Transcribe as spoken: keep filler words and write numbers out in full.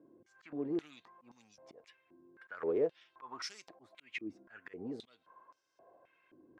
стимулирует иммунитет. Второе – повышает устойчивость организма.